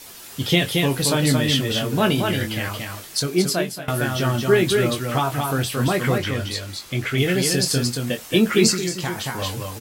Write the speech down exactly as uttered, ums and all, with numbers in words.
You can't, can't focus, focus on your mission without money in your account. account. So Insight founder John, John Briggs wrote Profit First for Micro Gyms and created a system that increases your cash flow